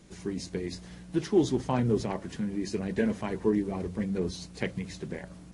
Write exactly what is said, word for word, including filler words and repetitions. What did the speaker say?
free space. The tools will find those opportunities and identify where you ought to bring those techniques to bear.